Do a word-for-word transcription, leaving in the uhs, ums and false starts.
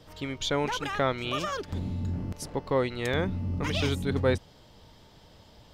takimi przełącznikami. Spokojnie. No myślę, że tu chyba jest